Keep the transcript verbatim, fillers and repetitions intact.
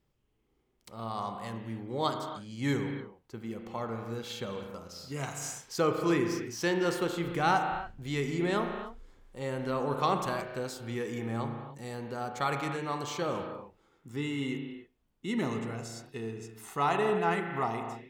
Um, and we want you to be a part of this show with us. Yes. So please send us what you've got via email, and uh, or contact us via email, and uh, try to get in on the show. The email address is Friday Night Right